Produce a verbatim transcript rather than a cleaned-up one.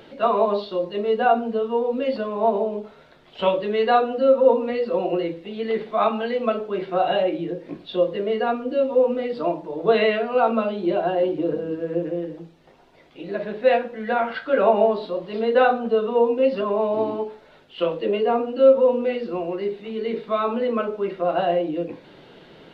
Sortez mesdames de vos maisons, sortez mesdames de vos maisons, les filles, les femmes, les mal coiffées, sortez mesdames de vos maisons pour voir la mariaille. Il la fait faire plus large que long, sortez mesdames de vos maisons, sortez mesdames de vos maisons, les filles, les femmes, les mal coiffées.